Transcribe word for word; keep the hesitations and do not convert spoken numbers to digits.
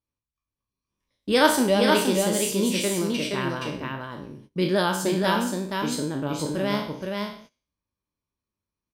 Jela jsem do Ameriky se smíšeným očekáváním. Bydlela jsem tam, když jsem tam byla poprvé,